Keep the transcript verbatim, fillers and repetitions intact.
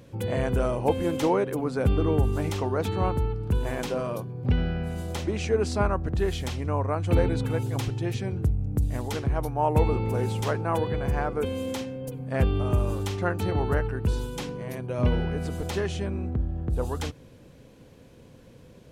And uh, hope you enjoyed. It was at Little Mexico Restaurant. And uh, be sure to sign our petition. You know, Rancho Alegre is collecting a petition, and we're going to have them all over the place. Right now, we're going to have it at uh, Turntable Records. And uh, it's a petition that we're going to